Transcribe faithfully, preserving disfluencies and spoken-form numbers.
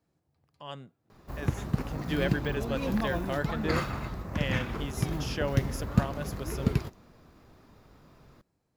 on as can do every bit as much as Derek Carr can do, and he's showing some promise with some